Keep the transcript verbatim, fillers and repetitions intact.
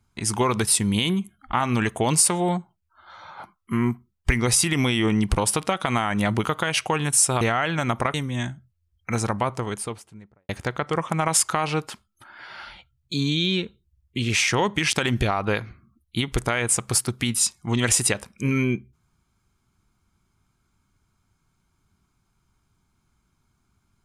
из города Тюмень, Анну Леконцеву. Пригласили мы ее не просто так, она не абы какая школьница. Реально на практике разрабатывает собственные проекты, о которых она расскажет. И еще пишет олимпиады. И пытается поступить в университет.